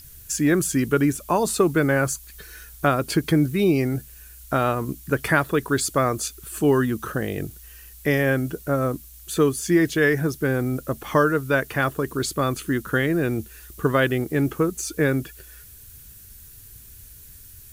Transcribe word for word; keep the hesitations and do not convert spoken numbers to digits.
C M C, but he's also been asked uh, to convene um, the Catholic response for Ukraine. And uh, so C H A has been a part of that Catholic response for Ukraine and providing inputs. And